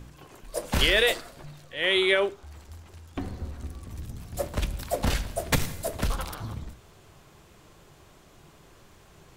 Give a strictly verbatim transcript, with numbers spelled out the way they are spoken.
Get it. There you go.